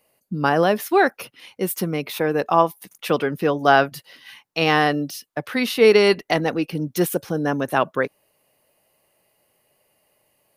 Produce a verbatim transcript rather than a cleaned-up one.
My life's work is to make sure that all f- children feel loved and appreciated, and that we can discipline them without breaking.